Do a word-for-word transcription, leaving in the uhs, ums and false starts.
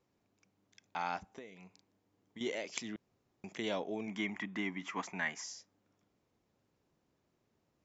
I think we actually play our own game today, which was nice.